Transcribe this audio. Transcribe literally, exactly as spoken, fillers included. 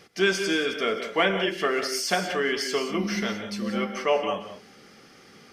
This is the twenty-first century solution to the problem.